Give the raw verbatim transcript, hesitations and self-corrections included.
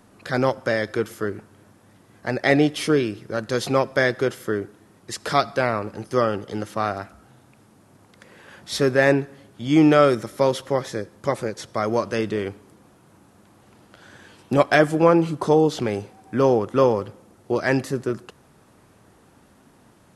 cannot bear good fruit, and any tree that does not bear good fruit is cut down and thrown in the fire. So then you know the false prophets by what they do. Not everyone who calls me, Lord, Lord, will enter the